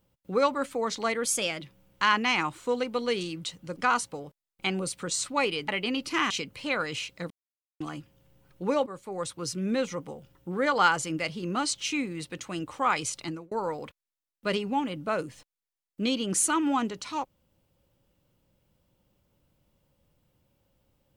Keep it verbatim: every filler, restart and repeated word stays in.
Wilberforce later said, "I now fully believed the gospel and was persuaded that at any time I should perish everlastingly." Wilberforce was miserable, realizing that he must choose between Christ and the world, but he wanted both. Needing someone to talk